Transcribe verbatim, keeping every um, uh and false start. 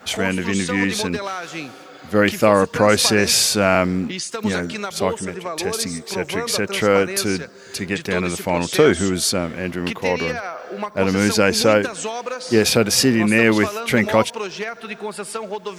This round of interviews and very thorough process, um, you know, psychometric testing, et cetera, et cetera, to, to get down to the final two, who was um, Andrew McQuadra and Adam Yze. So, yeah, so to sit in there with Trent Cotchin.